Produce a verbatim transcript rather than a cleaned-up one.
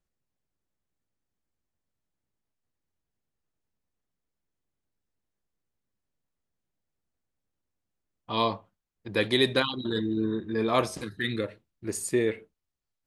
اه، ده الجيل الذهبي لل... للارسنال فينجر للسير.